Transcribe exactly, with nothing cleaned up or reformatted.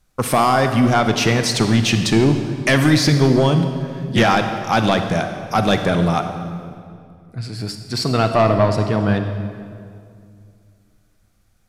or five you have a chance to reach into, every single one, yeah, I'd, I'd like that. I'd like that a lot. This is just, just something I thought of. I was like, yo, man,